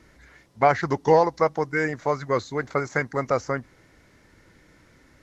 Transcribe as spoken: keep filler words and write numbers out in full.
embaixo do colo para poder, em Foz do Iguaçu, a gente fazer essa implantação.